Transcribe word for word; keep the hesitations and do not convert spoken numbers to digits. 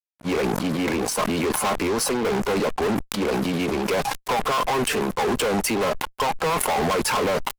二零二二年十二月發表聲明，對日本二零二二年嘅國家安全保障戰略、國家防衛策略